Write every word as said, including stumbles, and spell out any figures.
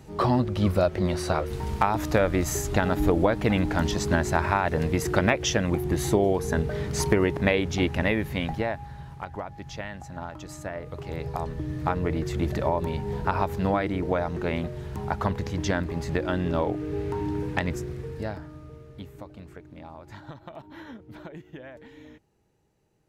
Can't give up in yourself. After this kind of awakening consciousness I had and this connection with the source and spirit magic and everything, yeah, I grabbed the chance and I just say, okay, um, I'm ready to leave the army. I have no idea where I'm going. I completely jump into the unknown. And it's, yeah, it fucking freaked me out. But yeah.